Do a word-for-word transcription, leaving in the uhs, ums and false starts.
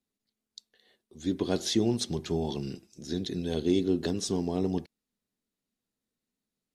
Vibrationsmotoren sind in der Regel ganz normale Motoren.